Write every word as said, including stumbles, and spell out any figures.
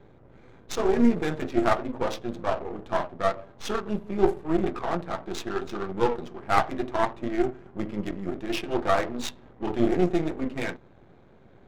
So in the event that you have any questions about what we've talked about, certainly feel free to contact us here at Zurn Wilkins. We're happy to talk to you. We can give you additional guidance. We'll do anything that we can.